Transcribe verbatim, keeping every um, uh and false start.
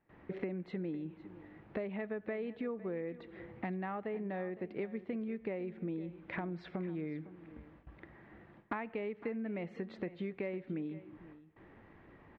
gave them to me. They have obeyed your word, and now they know that everything you gave me comes from you. I gave them the message that you gave me.